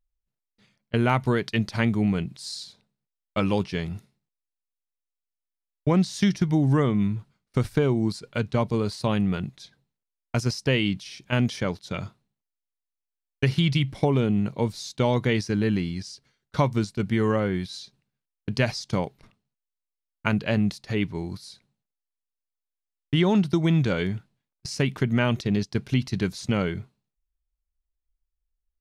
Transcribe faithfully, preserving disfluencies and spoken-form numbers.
Elaborate entanglements. A lodging. One suitable room fulfills a double assignment, as a stage and shelter. The heady pollen of stargazer lilies covers the bureaus, the desktop, and end tables. Beyond the window, the sacred mountain is depleted of snow.